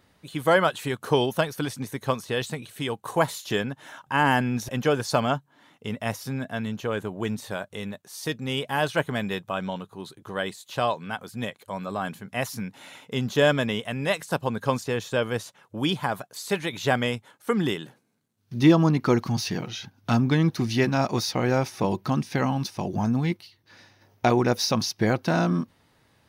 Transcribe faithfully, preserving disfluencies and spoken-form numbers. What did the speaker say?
Thank you very much for your call. Thanks for listening to The Concierge. Thank you for your question. And enjoy the summer in Essen and enjoy the winter in Sydney, as recommended by Monocle's Grace Charlton. That was Nick on the line from Essen in Germany. And next up on the Concierge service, we have Cédric Jamet from Lille. Dear Monocle Concierge, I'm going to Vienna, Austria for a conference for one week. I will have some spare time.